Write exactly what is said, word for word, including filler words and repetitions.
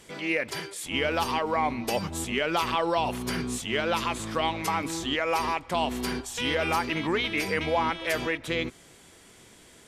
Sailor a Rambo, sailor a rough, sailor a strong man, sailor a tough, sailor him greedy, him want everything.